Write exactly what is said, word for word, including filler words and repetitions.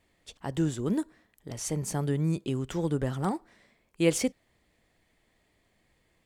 à deux zones, la Seine-Saint-Denis et autour de Berlin, et elle s'est